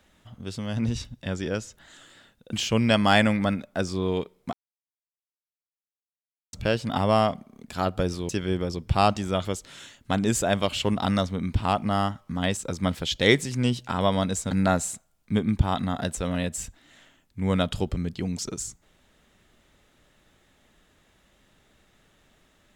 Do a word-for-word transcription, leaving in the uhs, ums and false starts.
wissen wir ja nicht, er, sie, es, schon der Meinung, man, also Pärchen, aber gerade bei so bei so Party-Sachen, man ist einfach schon anders mit dem Partner, meist, also man verstellt sich nicht, aber man ist anders mit dem Partner, als wenn man jetzt nur in einer Truppe mit Jungs ist.